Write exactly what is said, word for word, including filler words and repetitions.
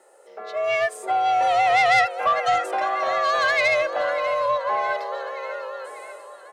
She is sick for the sky blue water.